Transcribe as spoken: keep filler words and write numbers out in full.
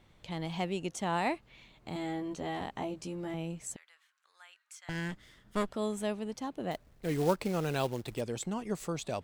kind of heavy guitar, and uh, I do my sort of light uh, vocals over the top of it. Now, you're working on an album together. It's not your first album.